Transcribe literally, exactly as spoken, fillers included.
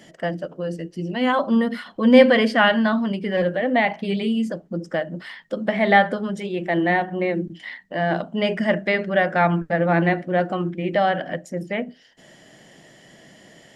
कर सकूँ इस चीज में, या उन उन्हें परेशान ना होने की जरूरत है, मैं अकेले ही सब कुछ कर लूँ। तो पहला तो मुझे ये करना है, अपने अ, अपने घर पे पूरा काम करवाना है, पूरा कंप्लीट और अच्छे से।